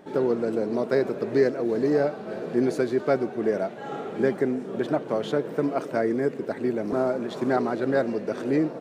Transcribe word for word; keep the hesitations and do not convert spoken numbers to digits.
المعطيات الطبية الأولية لنسجيبا دو كوليرا، لكن باش نقطعوا الشك ثم أخذ عينات لتحليلها مع الاجتماع مع جميع المدخلين.